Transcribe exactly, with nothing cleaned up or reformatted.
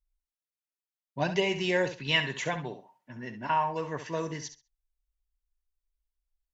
One day the earth began to tremble, and the Nile overflowed its